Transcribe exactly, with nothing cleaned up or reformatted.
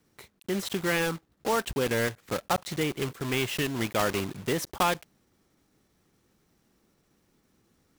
Instagram, or Twitter for up-to-date information regarding this podcast